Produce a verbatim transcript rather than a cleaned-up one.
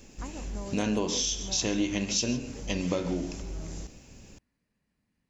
Nandos, Sally Hansen, and Baggu.